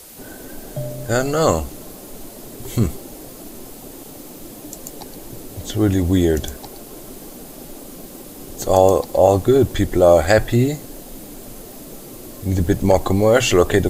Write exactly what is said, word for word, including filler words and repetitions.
I don't know. Hmm. It's really weird. It's all all good. People are happy. Need a bit more commercial. Okay, the